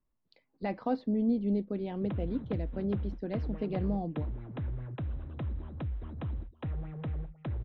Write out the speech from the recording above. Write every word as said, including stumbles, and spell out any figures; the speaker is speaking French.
La crosse munie d'une épaulière métallique et la poignée-pistolet sont également en bois.